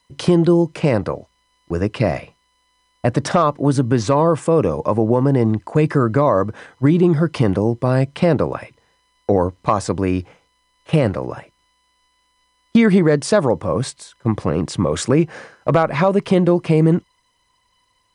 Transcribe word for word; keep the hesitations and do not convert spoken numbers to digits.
Kindle Candle with a K. At the top was a bizarre photo of a woman in Quaker garb reading her Kindle by candlelight, or possibly candlelight. Here he read several posts, complaints mostly, about how the Kindle came in